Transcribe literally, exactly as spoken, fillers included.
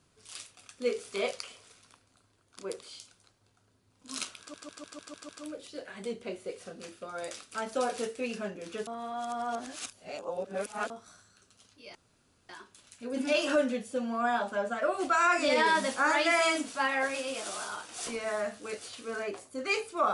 lipstick, which, how much did, I did pay six hundred for it. I saw it for three hundred. Just uh, yeah. It was eight hundred somewhere else. I was like, oh, bargain! Yeah, the prices vary a lot. Yeah, which relates to this one.